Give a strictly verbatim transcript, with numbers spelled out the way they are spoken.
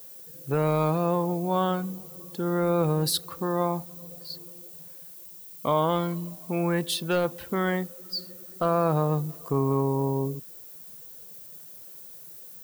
The wondrous cross on which the Prince of Glory